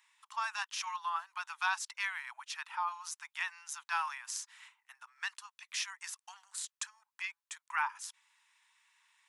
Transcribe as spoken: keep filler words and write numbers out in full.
Apply that shoreline by the vast area which had housed the Gens of Dalius, and the mental picture is almost too big to grasp.